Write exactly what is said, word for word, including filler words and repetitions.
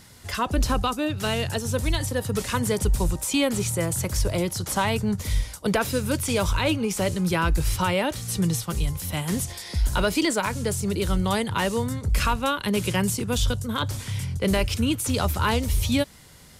Carpenter Bubble, weil also Sabrina ist ja dafür bekannt, sehr zu provozieren, sich sehr sexuell zu zeigen. Und dafür wird sie auch eigentlich seit einem Jahr gefeiert, zumindest von ihren Fans. Aber viele sagen, dass sie mit ihrem neuen Album Cover eine Grenze überschritten hat. Denn da kniet sie auf allen vier